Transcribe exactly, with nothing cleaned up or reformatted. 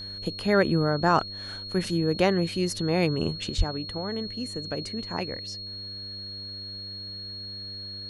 Take care what you are about, for if you again refuse to marry me, she shall be torn in pieces by two tigers."